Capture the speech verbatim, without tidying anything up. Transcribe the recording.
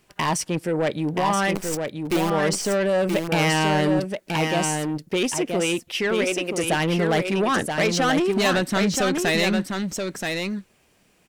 asking for what you want, for what you being want, more assertive, being more and, assertive and I guess basically I guess curating basically and designing the life you want. Right, Shawnee? Yeah, that sounds right, so exciting. Yeah, that sounds so exciting.